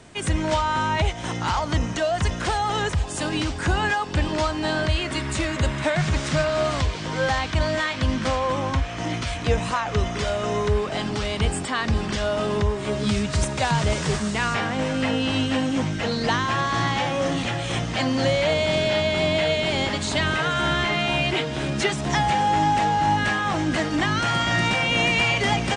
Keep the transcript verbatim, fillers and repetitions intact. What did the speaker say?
Reason why all the doors are closed, so you could open one that leads you to the perfect road. Like a lightning bolt, your heart will glow, and when it's time you know, you just gotta ignite the light and let it shine. Just